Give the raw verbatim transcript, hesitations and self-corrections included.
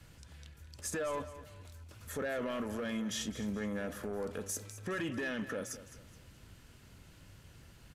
Still, for that amount of range, you can bring that forward. It's pretty damn impressive.